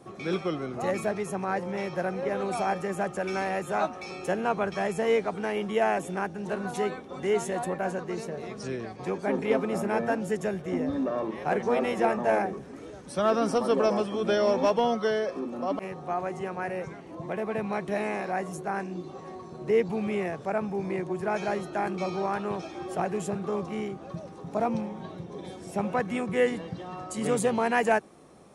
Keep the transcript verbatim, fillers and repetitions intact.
बिल्कुल बिल्कुल। जैसा भी समाज में धर्म के अनुसार जैसा चलना है ऐसा चलना पड़ता है। ऐसा एक अपना इंडिया सनातन धर्म से देश है, छोटा सा देश है जी। जो कंट्री अपनी सनातन से चलती है, हर कोई नहीं जानता है। सनातन सबसे बड़ा मजबूत है। और बाबाओं के बाबा, बाबा जी हमारे बड़े बड़े मठ हैं। राजस्थान देवभूमि है, परम भूमि है। गुजरात राजस्थान भगवानों साधु संतों की परम संपत्तियों के चीजों से माना जाता है।